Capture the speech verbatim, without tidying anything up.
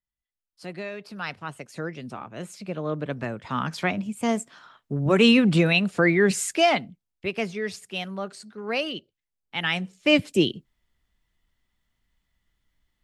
So I go to my plastic surgeon's office to get a little bit of Botox, right? And he says, what are you doing for your skin? Because your skin looks great. And I'm fifty.